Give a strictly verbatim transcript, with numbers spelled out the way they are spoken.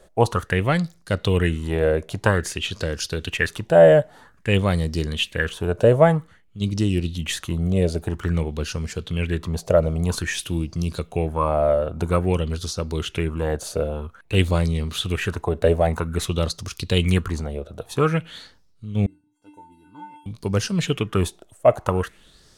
Остров Тайвань, который китайцы считают, что это часть Китая, Тайвань отдельно считает, что это Тайвань. Нигде юридически не закреплено, по большому счету, между этими странами не существует никакого договора между собой, что является Тайванем, что вообще такое Тайвань как государство, потому что Китай не признает это все же. Ну, по большому счету, то есть факт того, что